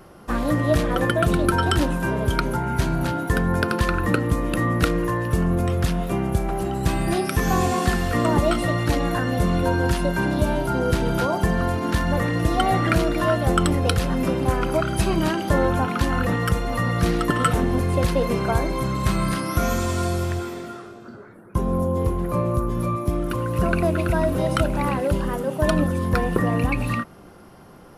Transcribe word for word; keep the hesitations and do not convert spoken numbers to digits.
পানি দিয়ে ভালো করে সেটাকে মিক্স করে দেব। মিক্স করার পরে সেখানে আমি একটু হচ্ছে ক্লিয়ার গ্লু দিব। বাট ক্লিয়ার গ্লু দিয়ে যখন দেখলাম যেটা হচ্ছে না, তো তখন আমি দিলাম হচ্ছে ফেভিকল। তো ফেভিকল দিয়ে সেটা আরো ভালো করে মিক্স করে ফেললাম।